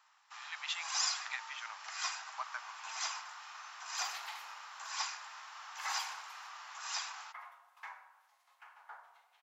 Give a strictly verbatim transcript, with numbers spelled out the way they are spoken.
Finishing to get vision of what type of fish.